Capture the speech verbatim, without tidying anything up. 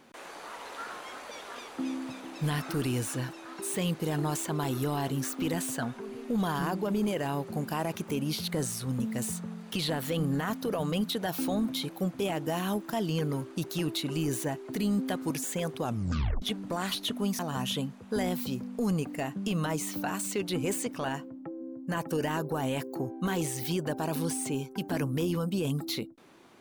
Natureza, sempre a nossa maior inspiração. Uma água mineral com características únicas, que já vem naturalmente da fonte com pH alcalino e que utiliza trinta por cento a mais de plástico em embalagem. Leve, única e mais fácil de reciclar. Naturágua Eco, mais vida para você e para o meio ambiente.